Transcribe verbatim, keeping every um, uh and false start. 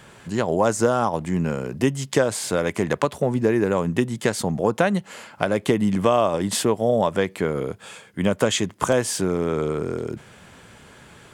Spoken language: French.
dire au hasard d'une dédicace à laquelle il n'a pas trop envie d'aller, d'ailleurs une dédicace en Bretagne, à laquelle il va, il se rend avec euh, une attachée de presse euh,